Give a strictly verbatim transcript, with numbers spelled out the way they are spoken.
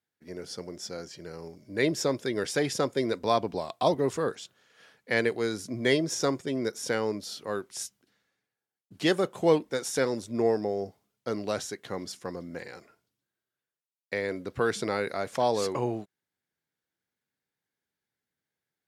you know, someone says, you know, name something or say something that blah, blah, blah. I'll go first. And it was name something that sounds, or give a quote that sounds normal unless it comes from a man. And the person I, I follow. So,